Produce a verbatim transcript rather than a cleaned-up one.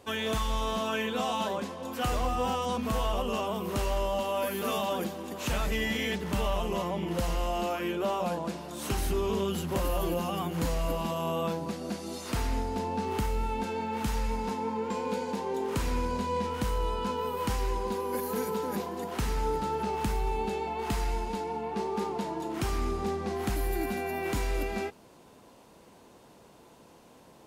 Lay lay, cavan balam lay lay, şehit balam lay lay, susuz balam lay.